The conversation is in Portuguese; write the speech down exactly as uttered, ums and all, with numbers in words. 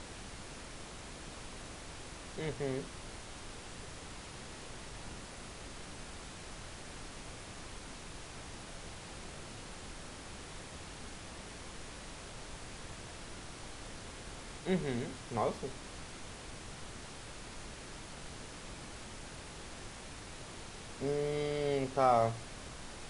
Uhum. Uhum. Nossa. Hum, tá.